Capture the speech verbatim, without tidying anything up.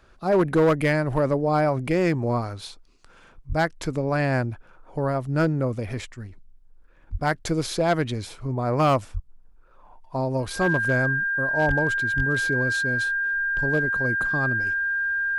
I would go again where the wild game was, back to the land whereof none know the history, back to the savages whom I love, although some of them are almost as merciless as political economy.